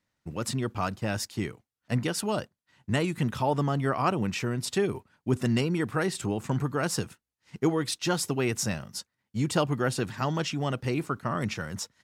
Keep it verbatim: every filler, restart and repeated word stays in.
what's in your podcast queue. And guess what? Now you can call them on your auto insurance too with the Name Your Price tool from Progressive. It works just the way it sounds. You tell Progressive how much you want to pay for car insurance,